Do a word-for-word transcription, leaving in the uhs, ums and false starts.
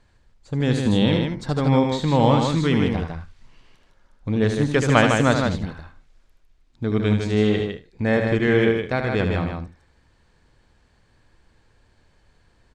선미 예수님, 차동욱 시몬 신부입니다. 오늘 예수님께서 말씀하십니다. 누구든지 내 뒤를 따르려면